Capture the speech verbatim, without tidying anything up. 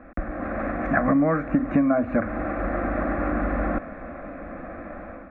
А вы можете идти нахер.